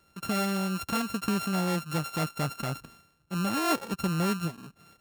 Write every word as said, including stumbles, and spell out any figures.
Libertarians, constitutionalists, just, just, just, just. And now it's emerging